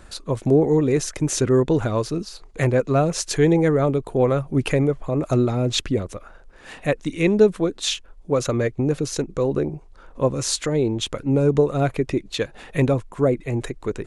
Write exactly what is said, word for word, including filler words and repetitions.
of more or less considerable houses, and at last, turning around a corner, we came upon a large piazza, at the end of which was a magnificent building of a strange but noble architecture and of great antiquity.